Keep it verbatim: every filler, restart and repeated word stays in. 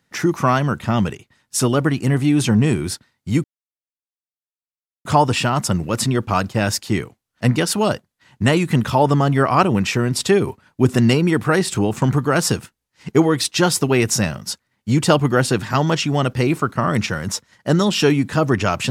True crime or comedy, celebrity interviews or news, you call the shots on what's in your podcast queue. And guess what? Now you can call them on your auto insurance too with the Name Your Price tool from Progressive. It works just the way it sounds. You tell Progressive how much you want to pay for car insurance, and they'll show you coverage options